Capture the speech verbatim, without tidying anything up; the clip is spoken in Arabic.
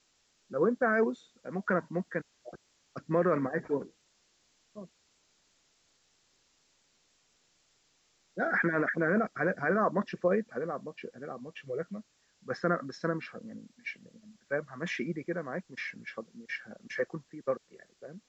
لو انت عاوز ممكن ممكن اتمرن معاك و... آه. لا احنا احنا هنلعب هنلعب ماتش فايت، هنلعب ماتش هنلعب ماتش ملاكمه. بس انا بس انا مش ه- يعني مش يعني فاهم، همشي ايدي كده معاك، مش مش ه- مش ه- مش هيكون في ضرب يعني، فاهم.